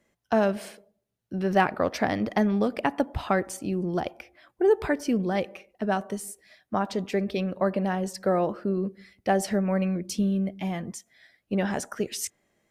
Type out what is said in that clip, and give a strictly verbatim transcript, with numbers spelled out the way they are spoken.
of the that girl trend and look at the parts you like. What are the parts you like about this matcha drinking organized girl who does her morning routine and, you know, has clear skin